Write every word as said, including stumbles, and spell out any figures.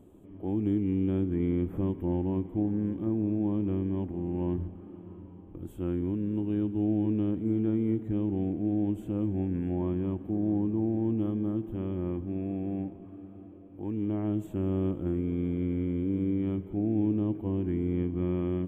قل الذي فطركم أول مرة فسينغضون إليك رؤوسهم ويقولون متاه قل عسى أن يكون قريبا.